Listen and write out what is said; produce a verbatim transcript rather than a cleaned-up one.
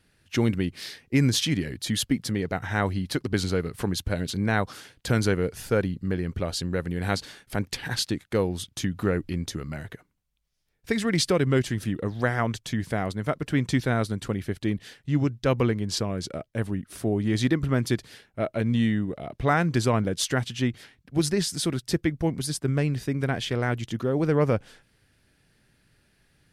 joined me in the studio to speak to me about how he took the business over from his parents and now turns over thirty million plus in revenue and has fantastic goals to grow into America. Things really started motoring for you around two thousand. In fact, between two thousand and twenty fifteen, you were doubling in size uh, every four years. You'd implemented uh, a new uh, plan, design-led strategy. Was this the sort of tipping point? Was this the main thing that actually allowed you to grow? Were there other